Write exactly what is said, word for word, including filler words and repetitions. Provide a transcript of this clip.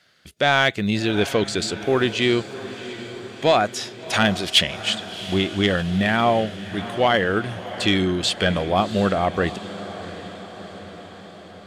back, and these are the folks that supported you. But times have changed. We we are now required to spend a lot more to operate